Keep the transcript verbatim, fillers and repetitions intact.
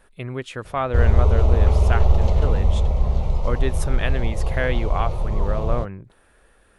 in which your father and mother lived, sacked and pillaged? Or did some enemies carry you off when you were alone?